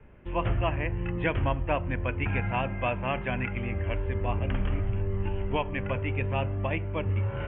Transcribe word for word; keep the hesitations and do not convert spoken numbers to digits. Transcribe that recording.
वक्त का है जब ममता अपने पति के साथ बाजार जाने के लिए घर से बाहर निकली। वो अपने पति के साथ बाइक पर थी।